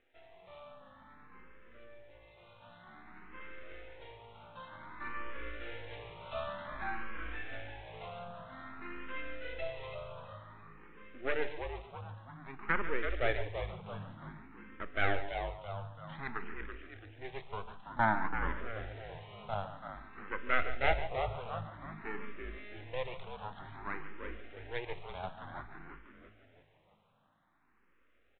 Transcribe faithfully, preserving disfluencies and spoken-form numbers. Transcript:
What is incredibly exciting about chamber music for song is that not often is many composers write the greatest masterpieces.